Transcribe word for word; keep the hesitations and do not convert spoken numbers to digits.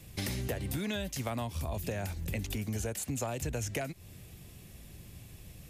Ja, die Bühne, die war noch auf der entgegengesetzten Seite. Das Ganze